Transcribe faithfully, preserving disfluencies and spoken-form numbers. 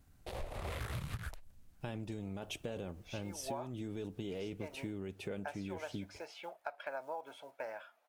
I'm doing much better, and soon you will be able to return to your sheep. Assure la succession après la mort de son père.